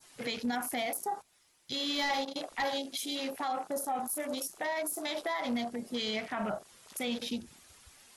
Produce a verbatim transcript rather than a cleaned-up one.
feito na festa. E aí a gente fala com o pessoal do serviço para eles se ajudarem, né? Porque acaba, se a gente